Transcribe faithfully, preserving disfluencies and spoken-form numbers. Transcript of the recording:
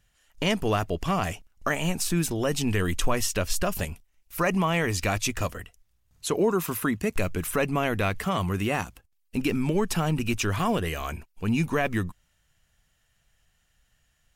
Ample apple pie, or Aunt Sue's legendary twice-stuffed stuffing, Fred Meyer has got you covered. So order for free pickup at fred meyer dot com or the app, and get more time to get your holiday on when you grab your